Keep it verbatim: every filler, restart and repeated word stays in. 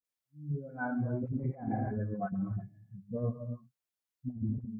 มีเวลาเดินด้วยกันในวันนี้ก็